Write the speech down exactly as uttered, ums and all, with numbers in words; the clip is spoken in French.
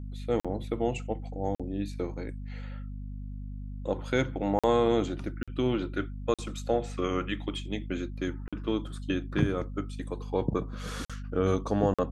C'est bon, c'est bon, je comprends, oui, c'est vrai. Après, pour moi, j'étais plutôt, j'étais pas substance euh, nicotinique, mais j'étais plutôt tout ce qui était un peu psychotrope. Euh, comment on appelle